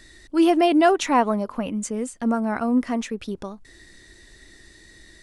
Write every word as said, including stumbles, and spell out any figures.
We have made no traveling acquaintances among our own country people.